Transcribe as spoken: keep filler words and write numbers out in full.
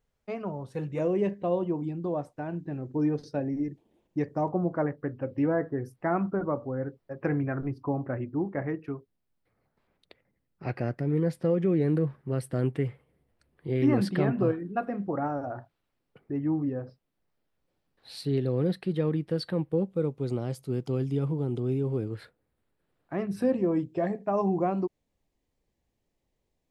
Menos, el día de hoy ha estado lloviendo bastante, no he podido salir y he estado como que a la expectativa de que escampe para poder eh, terminar mis compras. ¿Y tú qué has hecho? Acá también ha estado lloviendo bastante y Sí, no entiendo, escampa. es la temporada de lluvias. Sí, lo bueno es que ya ahorita escampó, pero pues nada, estuve todo el día jugando videojuegos. Ah, ¿en serio? ¿Y qué has estado jugando?